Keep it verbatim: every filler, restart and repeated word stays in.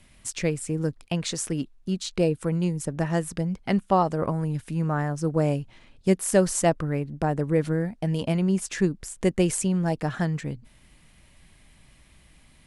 Tracy looked anxiously each day for news of the husband and father only a few miles away, yet so separated by the river and the enemy's troops that they seemed like a hundred.